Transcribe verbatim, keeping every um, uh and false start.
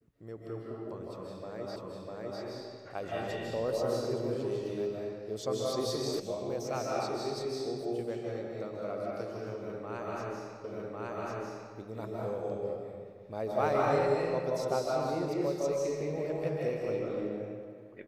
Meu preocupante, né? Mas, mas a gente torce do mesmo jeito, né? Eu só não sei se eu vou começar a ver se esse povo estiver comentando, o Brasil está jogando mais, jogando mais, digo na Copa. Mas vai, né? Copa dos Estados Unidos, pode ser que tenha um repeteco aí.